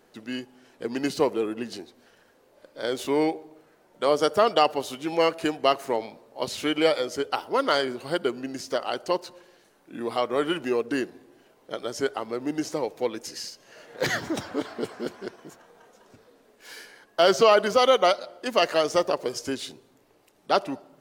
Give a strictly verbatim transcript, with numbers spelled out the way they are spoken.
to be a minister of the religion. And so there was a time that Apostle Juma came back from Australia and said, ah, when I heard the minister, I thought you had already been ordained. And I said, I'm a minister of politics. And so I decided that if I can set up a station, that will